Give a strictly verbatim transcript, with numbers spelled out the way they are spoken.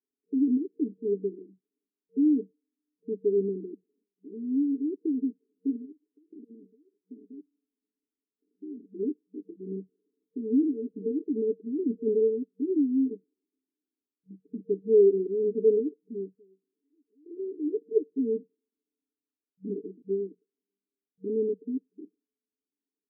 You must have told them. Oh, Pippa remembered. Oh, what is it? Yes, Pippa remembered. I realized both of my parents in the last few years. Pippa hurried along to the next house. Oh, look at you. And it was right. And in the picture,